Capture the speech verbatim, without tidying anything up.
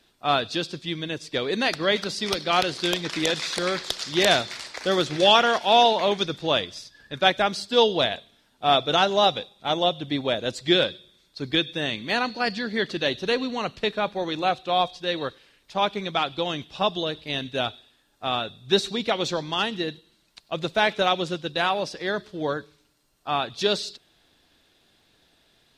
uh, just a few minutes ago. Isn't that great to see what God is doing at the Edge Church? Yeah, there was water all over the place. In fact, I'm still wet, uh, but I love it. I love to be wet. That's good. It's a good thing. Man, I'm glad you're here today. Today we want to pick up where we left off. Today we're talking about going public, and uh, uh, this week I was reminded of the fact that I was at the Dallas airport uh, just